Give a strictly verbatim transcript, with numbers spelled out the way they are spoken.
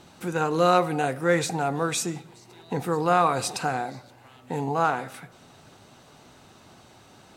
for thy love and thy grace and thy mercy, and for allowing us time in life